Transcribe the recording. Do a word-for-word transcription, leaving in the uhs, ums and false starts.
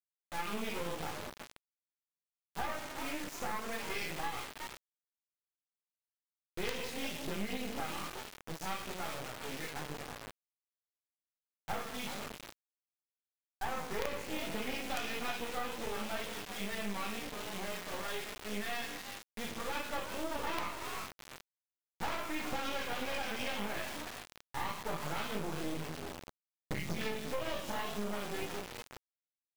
कानूनी व्यवस्था है। हर तीन साल में एक बार देश की जमीन का हिसाब किताब होना चाहिए। हर तीन और देश की जमीन का लेखा जोखा उसकी लंबाई कितनी है, मानी कितनी है, चौड़ाई कितनी है, इस प्रकार का पूरा हर तीस साल में करने का नियम है। आपको हैरानी हो गई, पिछले दो साल में देखो